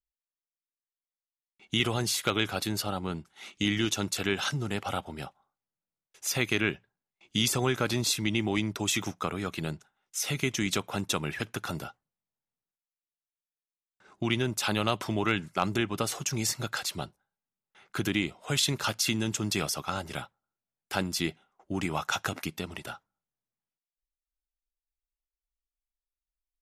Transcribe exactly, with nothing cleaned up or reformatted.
이러한 시각을 가진 사람은 인류 전체를 한눈에 바라보며 세계를 이성을 가진 시민이 모인 도시국가로 여기는 세계주의적 관점을 획득한다. 우리는 자녀나 부모를 남들보다 소중히 생각하지만 그들이 훨씬 가치 있는 존재여서가 아니라 단지 우리와 가깝기 때문이다.